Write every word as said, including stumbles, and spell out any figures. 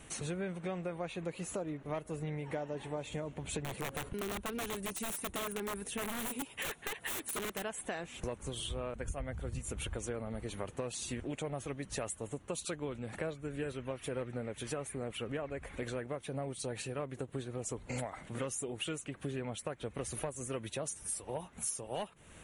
Żeby wyglądać właśnie do historii, warto z nimi gadać właśnie o poprzednich latach. No na pewno, że w dzieciństwie to jest dla mnie wytrzymali. W sumie teraz też. Za to, że tak samo jak rodzice przekazują nam jakieś wartości, uczą nas robić ciasto, to, to szczególnie. Każdy wie, że babcia robi najlepsze ciasto, najlepszy obiadek, także jak babcia nauczy, jak się robi, to później po prostu, po prostu u wszystkich później masz tak, że po prostu facet zrobi ciasto. Co? Co?